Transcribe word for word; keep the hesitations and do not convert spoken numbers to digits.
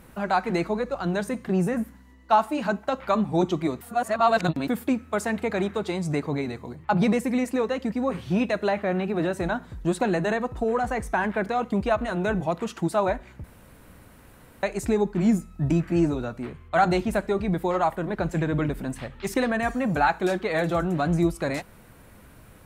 हटा के देखोगे तो अंदर से क्रीजेस काफी हद तक कम हो चुकी होती है, पचास परसेंट के करीब तो चेंज देखोगे ही देखोगे। अब ये बेसिकली इसलिए होता है क्योंकि वो हीट अप्लाई करने की वजह से ना जो उसका लेदर है वो थोड़ा सा एक्सपैंड करता है, और क्योंकि आपने अंदर बहुत कुछ ठूसा हुआ है इसलिए वो क्रीज डिक्रीज हो जाती है। और आप देख ही सकते हो कि बिफोर और आफ्टर में कंसिडरेबल डिफरेंस है। इसके लिए मैंने अपने ब्लैक कलर के एयर जॉर्डन वंस यूज करे हैं।